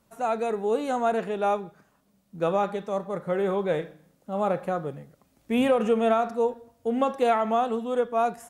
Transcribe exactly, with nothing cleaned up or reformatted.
अगर वही हमारे खिलाफ गवाह के तौर पर खड़े हो गए, हमारा क्या बनेगा। पीर और जुमेरात को उम्मत के अमाल हुजूर पाक